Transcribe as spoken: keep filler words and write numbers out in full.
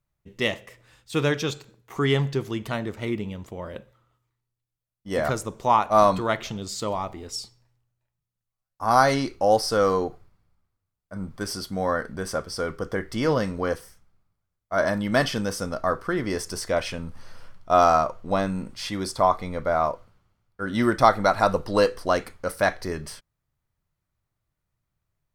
dick. So they're just preemptively kind of hating him for it. Yeah. Because the plot um, direction is so obvious. I also, and this is more this episode, but they're dealing with, uh, and you mentioned this in the, our previous discussion, uh, when she was talking about, or you were talking about how the blip, like, affected